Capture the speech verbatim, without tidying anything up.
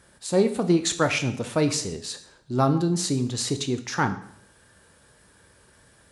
Save for the expression of the faces, London seemed a city of tramp